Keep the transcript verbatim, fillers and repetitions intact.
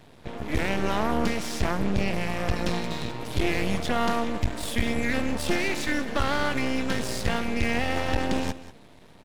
月老也想念，贴一张寻人启事，把你们想念。